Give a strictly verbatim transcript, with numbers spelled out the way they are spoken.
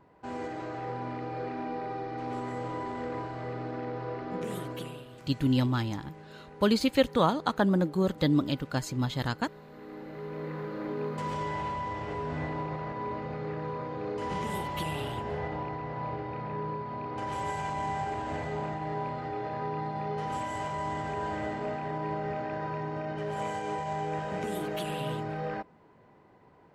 Di dunia maya, polisi virtual akan menegur dan mengedukasi masyarakat.